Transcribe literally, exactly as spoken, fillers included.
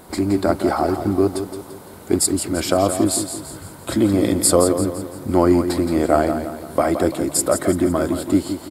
Klinge da gehalten wird, wenn es nicht mehr scharf ist, Klinge entzeugen, neue Klinge rein, weiter geht's. Da könnt ihr mal richtig